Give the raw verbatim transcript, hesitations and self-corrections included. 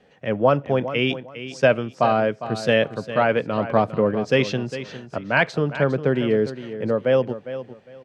and one point eight seven five percent for private nonprofit organizations, a maximum term of thirty years, and are available